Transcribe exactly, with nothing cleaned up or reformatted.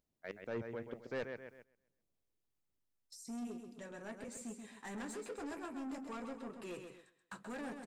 Ahí está dispuesto a ser. Sí, la verdad que sí. Además hay que ponernos bien de acuerdo porque, acuérdate,